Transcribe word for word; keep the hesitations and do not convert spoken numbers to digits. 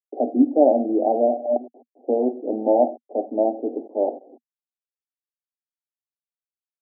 Tabitha, on the other hand, shows a more pragmatic approach.